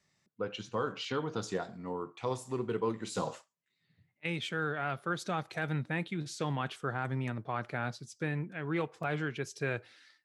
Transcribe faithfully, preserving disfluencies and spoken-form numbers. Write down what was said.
let you start. Share with us, Yatin, or tell us a little bit about yourself. Hey, sure. Uh, first off, Kevin, thank you so much for having me on the podcast. It's been a real pleasure just to